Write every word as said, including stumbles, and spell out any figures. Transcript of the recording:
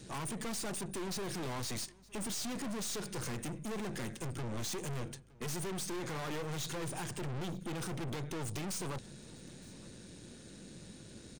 Afrika se advertensregulasies en verseker deursigtigheid en eerlikheid in promosie inhoud. S F M Streek Radio onderskryf egter nie enige produkte of dienste wat